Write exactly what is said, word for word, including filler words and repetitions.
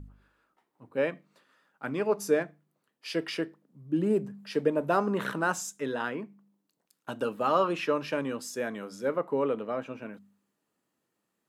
אוקיי? אני רוצה שכשבליד, כשבן אדם נכנס אליי, הדבר הראשון שאני עושה, אני עוזב הכל, הדבר הראשון שאני עושה,